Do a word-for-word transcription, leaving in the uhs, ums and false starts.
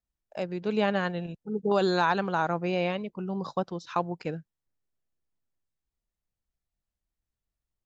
آه، بيدل يعني عن ال- كل دول العالم العربية، يعني كلهم اخوات واصحاب وكده.